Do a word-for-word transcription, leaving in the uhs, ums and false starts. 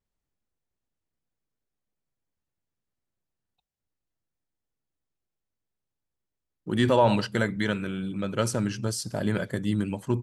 ودي طبعا مشكلة كبيرة، إن المدرسة مش بس تعليم أكاديمي، المفروض